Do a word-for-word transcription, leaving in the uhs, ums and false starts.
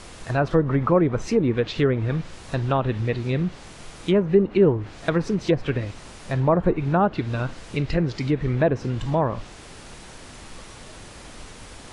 And as for Grigori Vasilievich hearing him, and not admitting him, he has been ill ever since yesterday, and Marfa Ignatyevna intends to give him medicine tomorrow.